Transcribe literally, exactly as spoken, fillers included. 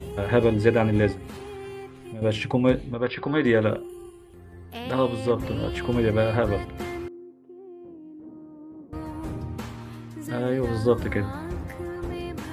هبل زيادة عن اللازم. ما بقتش كومي... ما بقتش كوميديا، لا ده بالظبط، ما بقتش كوميديا بقى هبل. ايوه بالظبط كده.